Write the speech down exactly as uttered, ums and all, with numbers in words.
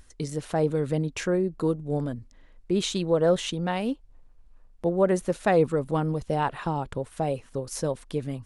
is the favour of any true, good woman, be she what else she may. But what is the favour of one without heart or faith or self-giving?